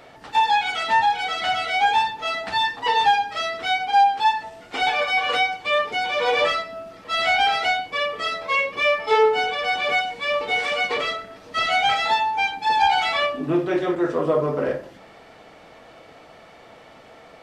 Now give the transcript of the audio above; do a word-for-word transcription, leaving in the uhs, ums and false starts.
Ну, то тільки що за бобре.